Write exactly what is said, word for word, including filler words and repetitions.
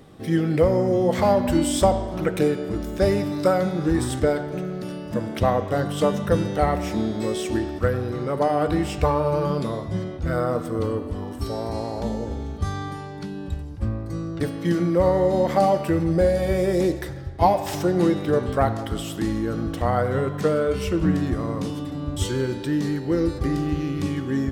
If you know how to supplicate with faith and respect, from cloud banks of compassion the sweet rain of Adhisthana ever will fall. If you know how to make offering with your practice, the entire treasury of Siddhi will be revealed.